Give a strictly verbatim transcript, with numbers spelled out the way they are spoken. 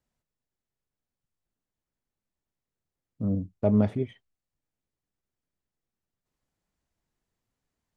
مم. طب ما فيش.